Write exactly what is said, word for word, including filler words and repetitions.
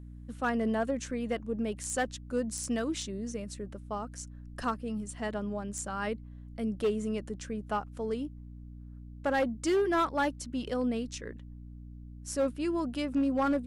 "To find another tree that would make such good snowshoes," answered the fox, cocking his head on one side and gazing at the tree thoughtfully. "But I do not like to be ill-natured, so if you will give me one of